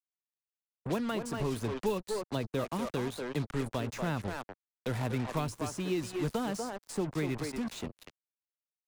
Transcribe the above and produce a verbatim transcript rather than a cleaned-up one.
One might suppose that books, like their authors, improve by travel. Their having crossed the sea is, with us, so great a distinction.